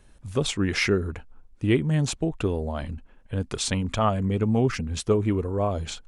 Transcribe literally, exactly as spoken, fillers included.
Thus reassured, the ape man spoke to the lion and at the same time made a motion as though he would arise.